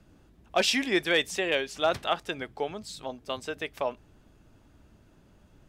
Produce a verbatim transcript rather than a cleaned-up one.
Als jullie het weten, serieus, laat het achter in de comments. Want dan zit ik van...